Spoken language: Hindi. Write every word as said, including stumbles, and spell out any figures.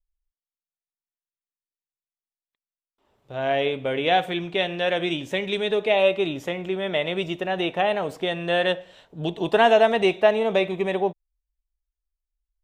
भाई बढ़िया फिल्म के अंदर अभी रिसेंटली में तो क्या है कि रिसेंटली में मैंने भी जितना देखा है ना उसके अंदर उत- उतना ज़्यादा मैं देखता नहीं हूँ ना भाई, क्योंकि मेरे को